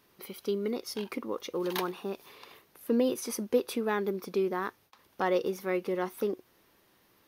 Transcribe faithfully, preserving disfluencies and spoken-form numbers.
fifteen minutes, so you could watch it all in one hit. For me, it's just a bit too random to do that, but it is very good. I think